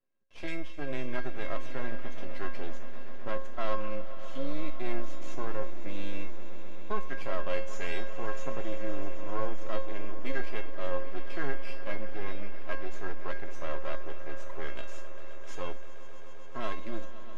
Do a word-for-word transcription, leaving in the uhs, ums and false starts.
changed the name now to the Australian Christian Churches, but um, he is sort of the poster child, I'd say, for somebody who rose up in leadership of the church and then had to sort of reconcile that with his queerness. So uh, he was